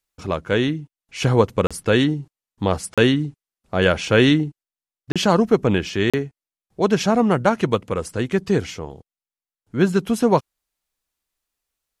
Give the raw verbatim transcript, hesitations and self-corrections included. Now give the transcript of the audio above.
اخلاقی، شهوت پرستی، ماستی، عیاشۍ، د شاروپې په نشې او د شرم نه ډاکې بدپرستۍ کې تیر شو. وز د تو څه وخت